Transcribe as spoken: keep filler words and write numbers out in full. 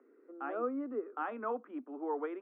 I know you do. I know people who are waiting